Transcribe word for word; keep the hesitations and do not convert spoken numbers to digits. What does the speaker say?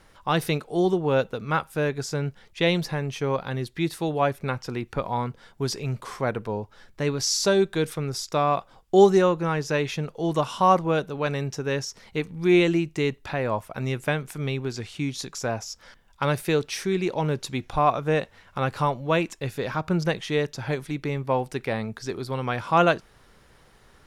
I think all the work that Matt Ferguson, James Henshaw and his beautiful wife Natalie put on was incredible. They were so good from the start. All the organisation, all the hard work that went into this, it really did pay off, and the event for me was a huge success. And I feel truly honoured to be part of it, and I can't wait if it happens next year to hopefully be involved again, because it was one of my highlights.